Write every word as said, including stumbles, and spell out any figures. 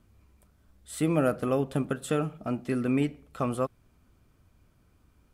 Simmer at a low temperature until the meat comes up.